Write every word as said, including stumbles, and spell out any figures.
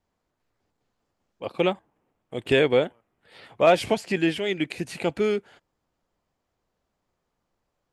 Barcola? Ok, ouais. Ouais, je pense que les gens, ils le critiquent un peu.